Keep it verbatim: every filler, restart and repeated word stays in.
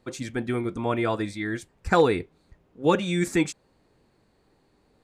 what she's been doing with the money all these years. Kelly, what do you think